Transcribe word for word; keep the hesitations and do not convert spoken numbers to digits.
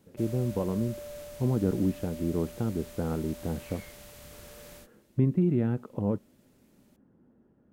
érdekében, valamint a Magyar Újságíró Stáb összeállítása. Mint írják, a